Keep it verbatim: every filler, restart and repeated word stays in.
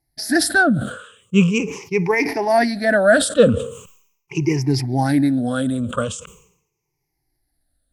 system. You, you, you break the law, you get arrested. He does this whining, whining, press.